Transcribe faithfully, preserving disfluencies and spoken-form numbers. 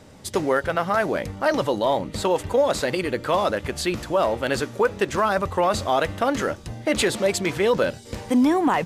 to work on the highway. I live alone, so of course I needed a car that could seat twelve and is equipped to drive across Arctic tundra. It just makes me feel better. The new My